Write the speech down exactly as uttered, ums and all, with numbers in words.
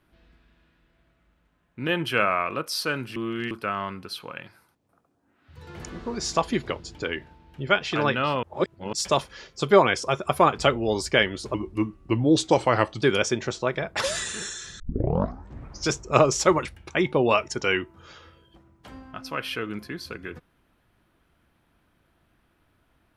Ninja, let's send you down this way. Look at all this stuff you've got to do. You've actually, like, I know. stuff. To be honest, I, I find like Total Wars games, um, the, the more stuff I have to do, the less interest I get. It's just uh, so much paperwork to do. That's why Shogun two is so good.